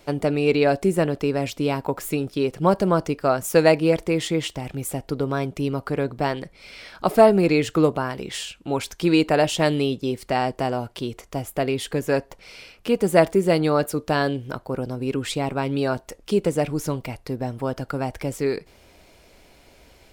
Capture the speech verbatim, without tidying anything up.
méri a tizenöt éves diákok szintjét matematika, szövegértés és természettudomány témakörökben. A felmérés globális, most kivételesen négy év telt el a két tesztelés között. kétezer-tizennyolc után a koronavírus járvány miatt kétezer-huszonkettőben volt a következő.